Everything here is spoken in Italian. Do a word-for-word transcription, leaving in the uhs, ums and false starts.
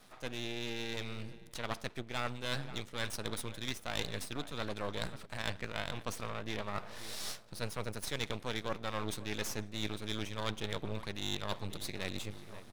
Di, cioè la parte più grande di influenza da questo punto di vista è innanzitutto dalle droghe, è, anche, è un po' strano da dire, ma sono tentazioni che un po' ricordano l'uso di L S D, l'uso di allucinogeni o comunque di no, appunto psichedelici.